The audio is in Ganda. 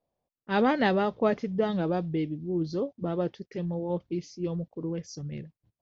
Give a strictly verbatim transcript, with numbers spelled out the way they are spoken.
Abaana abaakwatiddwa nga babba ebibuuzo baabatutte mu woofiisi y'omukulu w'essomero.